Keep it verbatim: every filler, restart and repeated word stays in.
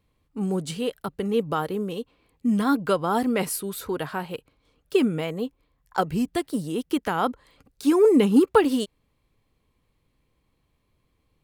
مجھے اپنے بارے میں ناگوار محسوس ہو رہا ہے کہ میں نے ابھی تک یہ کتاب کیوں نہیں پڑھی۔